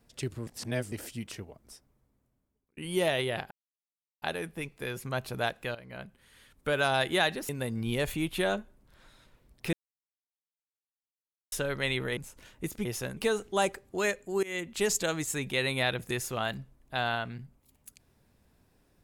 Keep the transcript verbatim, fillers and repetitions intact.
to prevent the future ones. Yeah, yeah. I don't think there's much of that going on. But uh, yeah, just in the near future, so many reasons. It's because like we're we're just obviously getting out of this one. Um,